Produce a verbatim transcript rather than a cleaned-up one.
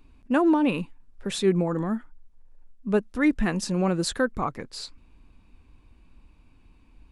"No money," pursued Mortimer, "but threepence in one of the skirt pockets."